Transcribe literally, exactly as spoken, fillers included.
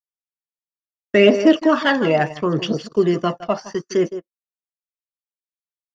Beth yw'r gwahaniaeth rhwng trosglwyddo positif